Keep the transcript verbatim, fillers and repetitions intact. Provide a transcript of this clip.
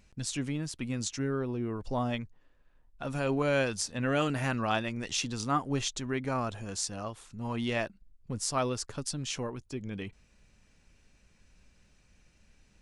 Mister Venus begins drearily replying, "Of her words, in her own handwriting, that she does not wish to regard herself, nor yet," when Silas cuts him short with dignity.